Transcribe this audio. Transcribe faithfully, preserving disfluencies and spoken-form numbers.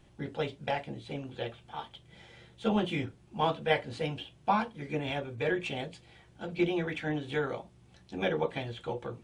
replaced back in the same exact spot. So once you mount it back in the same spot, you're going to have a better chance of getting a return of zero, no matter what kind of scope or